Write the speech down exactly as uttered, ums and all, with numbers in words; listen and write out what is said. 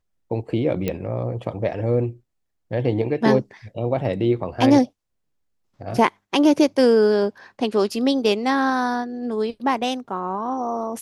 không khí ở biển nó trọn vẹn hơn. Đấy thì những cái Vâng, tour em có thể đi khoảng hai anh ngày ơi, đó. dạ, anh ơi, thế từ thành phố Hồ Chí Minh đến ờ, núi Bà Đen có